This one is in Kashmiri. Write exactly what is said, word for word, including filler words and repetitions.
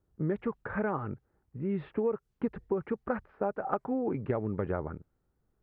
مےٚ چھُ کھران زِ یہِ سٹور کِتھ پٲٹھۍ چھُ پرٛٮ۪تھ ساتہٕ اکوے گٮ۪وُن بجاوان۔